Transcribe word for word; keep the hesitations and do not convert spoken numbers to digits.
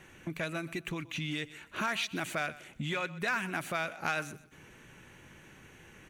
کردن که ترکیه هشت نفر یا ده نفر از